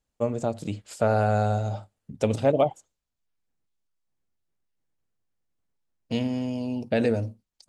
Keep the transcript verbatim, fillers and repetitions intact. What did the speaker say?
الألوان بتاعته دي. ف انت متخيل رايح؟ مم... غالبا.